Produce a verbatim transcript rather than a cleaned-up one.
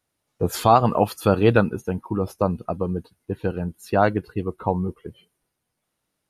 Das Fahren auf zwei Rädern ist ein cooler Stunt, aber mit Differentialgetriebe kaum möglich.